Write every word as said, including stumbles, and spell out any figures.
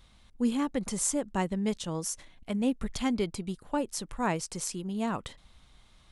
We happened to sit by the Mitchells, and they pretended to be quite surprised to see me out.